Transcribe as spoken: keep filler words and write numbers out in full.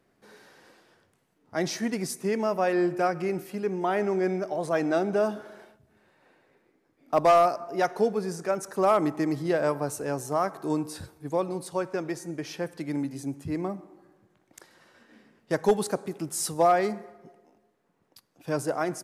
Ein schwieriges Thema, weil da gehen viele Meinungen auseinander. Aber Jakobus ist ganz klar mit dem hier, was er sagt. Und wir wollen uns heute ein bisschen beschäftigen mit diesem Thema. Jakobus Kapitel zwei, Verse eins